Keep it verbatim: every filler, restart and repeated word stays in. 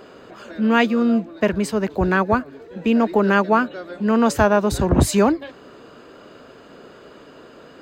No hay un permiso de Conagua, vino Conagua, no nos ha dado solución.